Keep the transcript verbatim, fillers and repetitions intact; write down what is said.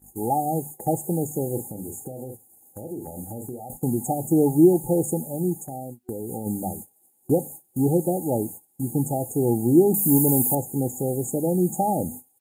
live customer service from Discover. Everyone has the option to talk to a real person anytime, day or night. Yep, you heard that right. You can talk to a real human in customer service at any time.